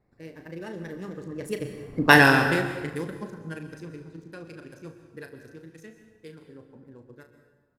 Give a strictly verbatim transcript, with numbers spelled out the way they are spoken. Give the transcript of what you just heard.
Eh, ha derivado de una reunión el próximo día siete para ver, entre otras cosas, una rehabilitación que nos ha solicitado, que es la aplicación de la actualización del P C en los, en los, en los contratos.